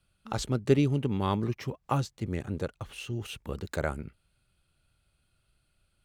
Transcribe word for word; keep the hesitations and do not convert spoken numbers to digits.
عصمت دری ہُند معاملہٕ چھُ از تہِ مے اندر افسوٗس پٲدٕ کران۔